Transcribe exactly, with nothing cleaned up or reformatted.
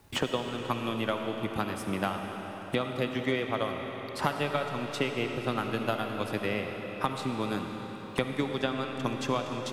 처도 없는 강론이라고 비판했습니다. 염대주교의 발언, 사제가 정치에 개입해서는 안 된다는 것에 대해 함신부는 겸교부장은 정치와 정치